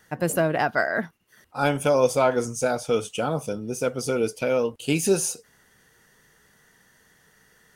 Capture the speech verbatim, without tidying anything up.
episode ever. I'm fellow Sagas and Sass host Jonathan. This episode is titled Casus